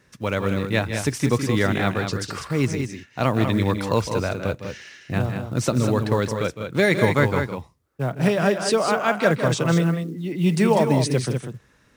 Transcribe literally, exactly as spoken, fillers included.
whatever. whatever yeah, yeah, sixty books a year on average. It's crazy. crazy. I don't read anywhere close to that, but yeah, yeah. it's something to work towards. But very cool, very cool. Yeah. Hey, I, so I've got a question. I mean, I mean, you, you do all these different